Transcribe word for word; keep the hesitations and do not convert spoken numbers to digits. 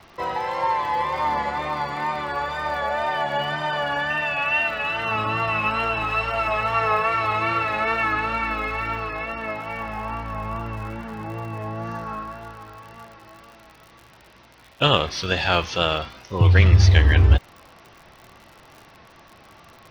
Oh, so they have uh, little rings going around them.